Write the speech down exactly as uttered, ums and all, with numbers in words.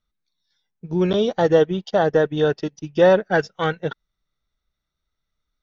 گونه‌ای ادبی که ادبیات دیگر از آن